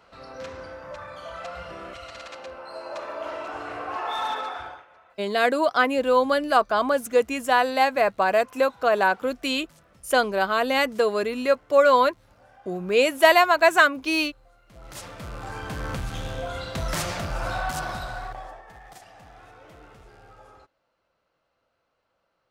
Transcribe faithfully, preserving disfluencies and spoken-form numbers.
तमिळनाडू आनी रोमन लोकांमजगतीं जाल्ल्या वेपारांतल्यो कलाकृती संग्रहालयांत दवरिल्ल्यो पळोवन उमेद जाल्या म्हाका सामकी.